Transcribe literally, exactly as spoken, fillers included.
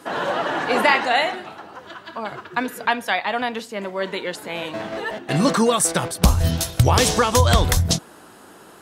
Is that good? Or, I'm, I'm sorry, I don't understand a word that you're saying. And look who else stops by. Wise Bravo Elder.